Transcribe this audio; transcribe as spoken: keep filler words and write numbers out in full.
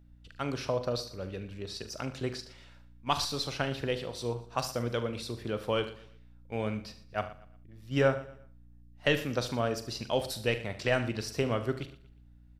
angeschaut hast oder wenn du das jetzt anklickst, machst du das wahrscheinlich vielleicht auch so, hast damit aber nicht so viel Erfolg. Und ja, wir helfen das mal jetzt ein bisschen aufzudecken, erklären, wie das Thema wirklich